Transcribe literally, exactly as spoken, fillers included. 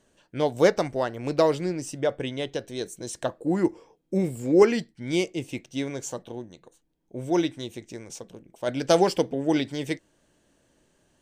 Но в этом плане мы должны на себя принять ответственность. Какую? Уволить неэффективных сотрудников. Уволить неэффективных сотрудников. А для того, чтобы уволить неэффективных